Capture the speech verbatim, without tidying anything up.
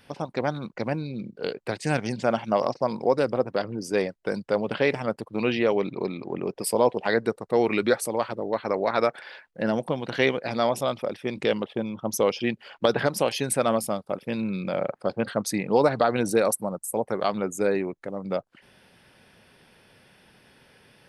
اصلا كمان كمان آه، تلاتين اربعين سنه احنا اصلا وضع البلد هيبقى عامل ازاي؟ انت انت متخيل احنا التكنولوجيا وال... وال... والاتصالات والحاجات دي، التطور اللي بيحصل واحده وواحده وواحده. انا ممكن متخيل احنا مثلا في ألفين كام، ألفين وخمسة وعشرين، بعد خمسة وعشرين سنه مثلا في ألفين آه، في ألفين وخمسين الوضع هيبقى عامل ازاي؟ اصلا الاتصالات هيبقى عامله ازاي والكلام ده.